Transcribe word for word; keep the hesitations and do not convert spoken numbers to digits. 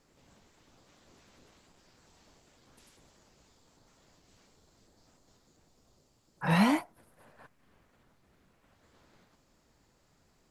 え